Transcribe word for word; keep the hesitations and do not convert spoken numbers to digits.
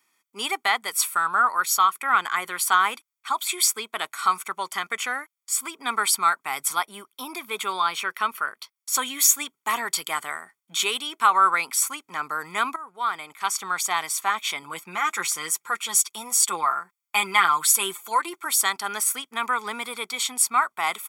Need a bed that's firmer or softer on either side? Helps you sleep at a comfortable temperature? Sleep Number smart beds let you individualize your comfort, so you sleep better together. J D Power ranks Sleep Number number one in customer satisfaction with mattresses purchased in-store. And now, save forty percent on the Sleep Number limited edition smart bed